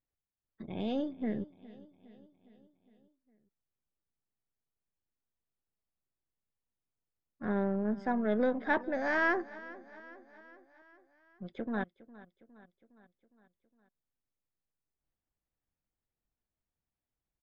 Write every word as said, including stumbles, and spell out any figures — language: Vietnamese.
Đấy. Ừ. Ờ, xong rồi lương thấp nữa. Nói chung là